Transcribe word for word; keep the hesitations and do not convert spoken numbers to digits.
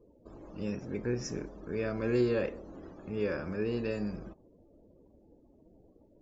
Yes, because we are Malay, right? We are Malay, then